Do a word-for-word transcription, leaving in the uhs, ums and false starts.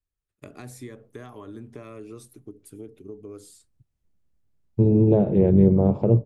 اسيا بتاع، ولا انت جاست كنت سافرت اوروبا بس؟ لا يعني ما خرجت